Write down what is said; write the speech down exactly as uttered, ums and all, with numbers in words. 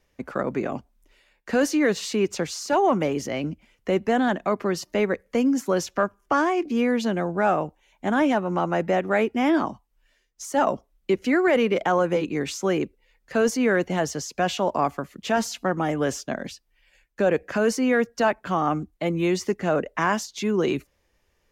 microbial. Cozy Earth sheets are so amazing. They've been on Oprah's favorite things list for five years in a row, and I have them on my bed right now. So if you're ready to elevate your sleep, Cozy Earth has a special offer for just for my listeners. Go to cozy earth dot com and use the code AskJulie